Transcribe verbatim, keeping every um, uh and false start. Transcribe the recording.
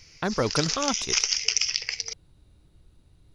I'm broken-hearted.